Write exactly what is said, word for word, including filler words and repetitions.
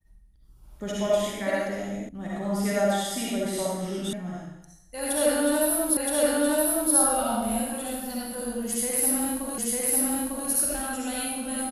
Depois podes ficar até, não é, com ansiedade excessiva e só nos, não é? Eu já, eu já fomos, eu já, eu já fomos ao, ao médico, já fizemos o teste, a mãe com o teste, a mãe com isso que estamos bem,